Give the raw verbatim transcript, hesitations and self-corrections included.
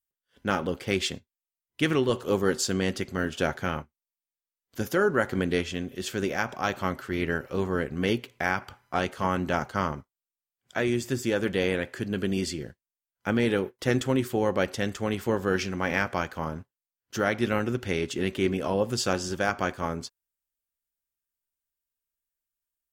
not location. Give it a look over at semantic merge dot com. The third recommendation is for the app icon creator over at make app icon dot com. I used this the other day and it couldn't have been easier. I made a ten twenty-four by ten twenty-four version of my app icon, dragged it onto the page, and it gave me all of the sizes of app icons